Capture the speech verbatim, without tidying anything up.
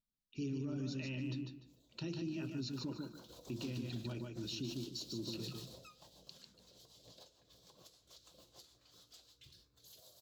He arose and, taking up his crook, began to wake the sheep that still slept.